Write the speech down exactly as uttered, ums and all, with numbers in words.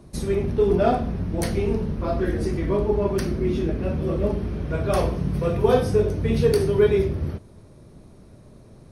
Swing two na walking pattern kasi kay bago pa yung patient nagkanto no nakaw. But once the patient is already